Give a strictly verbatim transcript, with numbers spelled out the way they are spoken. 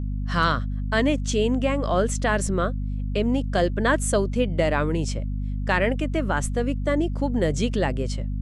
હા, અને chain gang all સ્ટાર્સમાં એમની કલ્પના જ સૌથી ડરાવણી છે, કારણ કે તે વાસ્તવિકતાની ખૂબ નજીક લાગે છે.